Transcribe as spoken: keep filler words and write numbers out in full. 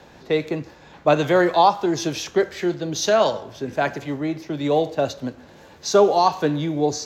taken by the very authors of Scripture themselves. In fact, if you read through the Old Testament, so often you will